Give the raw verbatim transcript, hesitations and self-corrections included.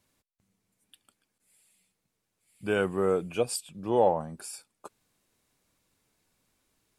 They were just drawings.